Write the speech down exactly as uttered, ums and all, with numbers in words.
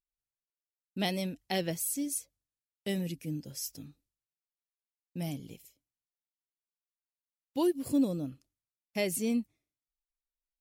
Mənim əvəzsiz ömür gün dostum. Müəllif. Boy buxun onun, həzin,